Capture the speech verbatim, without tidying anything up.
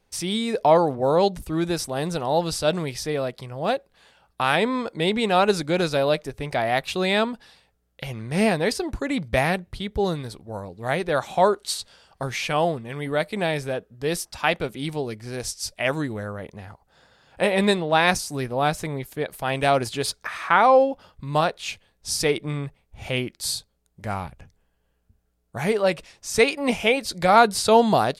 see our world through this lens, and all of a sudden we say, like, you know what? I'm maybe not as good as I like to think I actually am. And man, there's some pretty bad people in this world, right? Their hearts are shown, and we recognize that this type of evil exists everywhere right now. And then lastly, the last thing we find out is just how much Satan hates God, right? Like, Satan hates God so much